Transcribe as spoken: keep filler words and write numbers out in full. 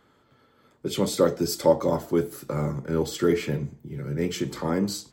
I just want to start this talk off with uh, an illustration. You know, in ancient times,